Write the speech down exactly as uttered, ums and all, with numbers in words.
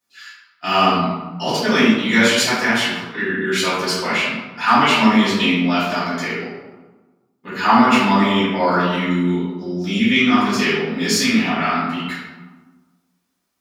Um, ultimately, you guys just have to ask your, your, yourself this question: how much money is being left on the table? Like, how much money are you leaving on the table, missing out on? Because